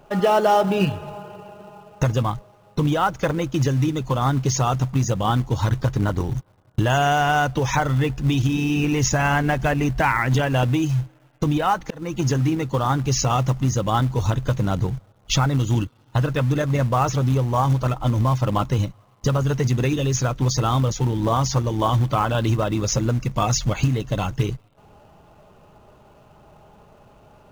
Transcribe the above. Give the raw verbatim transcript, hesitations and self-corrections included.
जलाबी। तर्जमा, तुम याद करने की जल्दी में कुरान के साथ अपनी जबान को हरकत न दो। ला तुहर्रिक बिही लिसानका लितअजल बिही, तुम याद करने की जल्दी में कुरान के साथ अपनी जबान को हरकत न दो। शान नुज़ूल, हजरत अब्दुल्लाह इब्न अब्बास रज़ियल्लाहु तआला अन्हुमा फरमाते हैं, जब हजरत जिब्रील अलैहिस्सलातु वस्सलाम रसूलुल्लाह सल्लल्लाहु तआला अलैहि वसल्लम के पास वही लेकर आते